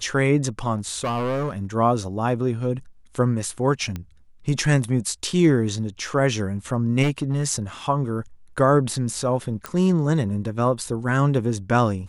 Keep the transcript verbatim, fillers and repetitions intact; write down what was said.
trades upon sorrow and draws a livelihood from misfortune. He transmutes tears into treasure, and from nakedness and hunger garbs himself in clean linen and develops the round of his belly.